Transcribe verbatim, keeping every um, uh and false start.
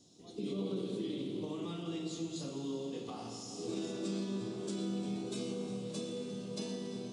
Con hermano dense un saludo de paz.